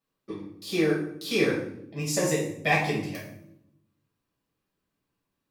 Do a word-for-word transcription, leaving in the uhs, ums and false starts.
"Here, here," and he says it beckoned him.